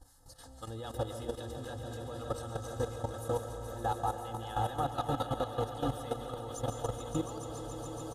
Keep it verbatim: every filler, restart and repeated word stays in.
donde ya han fallecido trescientas treinta y cuatro personas desde que comenzó la pandemia. Además, la Junta nota otros quince nuevos positivos.